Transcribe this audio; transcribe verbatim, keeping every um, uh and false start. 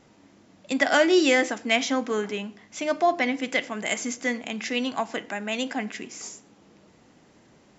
in the early years of national building Singapore benefited from the assistance and training offered by many countries